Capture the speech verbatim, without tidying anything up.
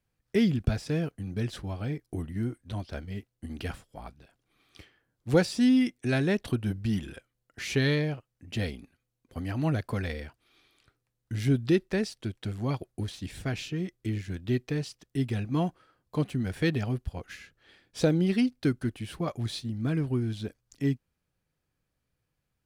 et ils passèrent une belle soirée au lieu d'entamer une guerre froide. Voici la lettre de Bill. Chère Jane. Premièrement, la colère. Je déteste te voir aussi fâchée et je déteste également quand tu me fais des reproches. Ça m'irrite que tu sois aussi malheureuse et